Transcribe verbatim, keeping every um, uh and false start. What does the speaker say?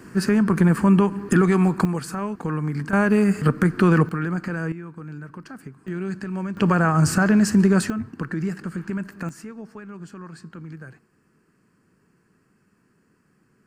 Parece bien porque en el fondo es lo que hemos conversado con los militares respecto de los problemas que ha habido con el narcotráfico. Yo creo que este es el momento para avanzar en esa indicación, porque hoy día efectivamente están ciegos fuera de lo que son los recintos militares.